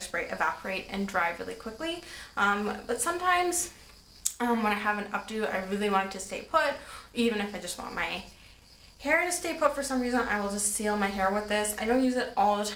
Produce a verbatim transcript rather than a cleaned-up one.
spray evaporate and dry really quickly. Um, but sometimes um, when I have an updo, I really want it to stay put. Even if I just want my hair to stay put for some reason, I will just seal my hair with this. I don't use it all the